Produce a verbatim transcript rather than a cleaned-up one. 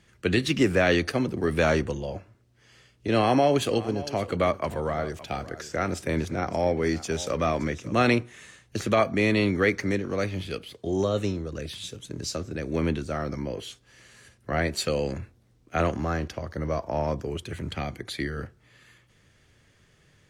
But did you get value? Come with the word value below. You know, I'm always open to talk about a variety of topics. I understand it's not always just about making money. It's about being in great committed relationships, loving relationships, and it's something that women desire the most, right? So I don't mind talking about all those different topics here.